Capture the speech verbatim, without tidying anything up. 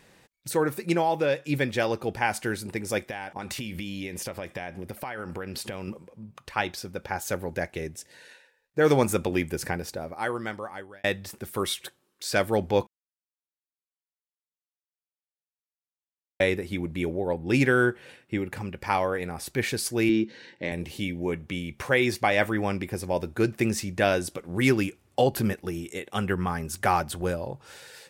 sort of, you know, all the evangelical pastors and things like that on T V and stuff like that with the fire and brimstone types of the past several decades. They're the ones that believe this kind of stuff. I remember I read the first several books that he would be a world leader. He would come to power inauspiciously, and he would be praised by everyone because of all the good things he does. But really, ultimately, it undermines God's will.